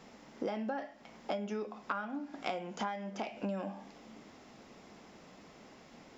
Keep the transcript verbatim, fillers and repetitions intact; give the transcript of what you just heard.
Lambert, Andrew Ang and Tan Teck Neo.